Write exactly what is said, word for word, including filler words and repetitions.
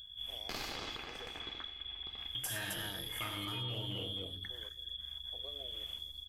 ใช่ฟังแล้วงงงผมก็งง